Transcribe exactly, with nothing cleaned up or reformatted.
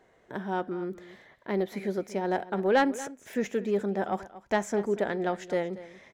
haben eine psychosoziale Ambulanz für Studierende. Auch das sind gute Anlaufstellen,